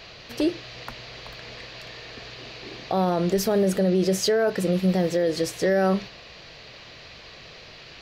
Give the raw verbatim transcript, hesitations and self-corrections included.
Um, this one is going to be just zero because anything times zero is just zero.